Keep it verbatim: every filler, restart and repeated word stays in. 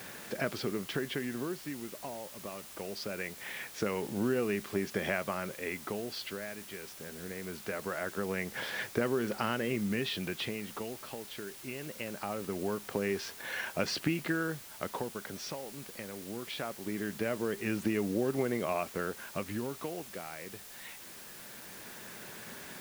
The episode of Trade Show University was all about goal setting. So really pleased to have on a goal strategist, and her name is Deborah Eckerling. Deborah is on a mission to change goal culture in and out of the workplace. A speaker, a corporate consultant, and a workshop leader, Deborah is the award-winning author of Your Goal Guide.